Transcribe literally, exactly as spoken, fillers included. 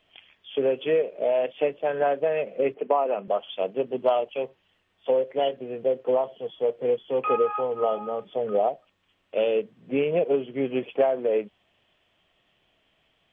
süreci e, seksenlerden itibaren başladı. Bu daha çok Sovyetler Birliği'nde Glasnost ve Perestroika reformlarından sonra e, dini özgürlüklerle